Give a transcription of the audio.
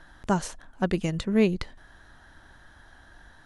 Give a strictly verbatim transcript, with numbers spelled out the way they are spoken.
Thus I begin to read.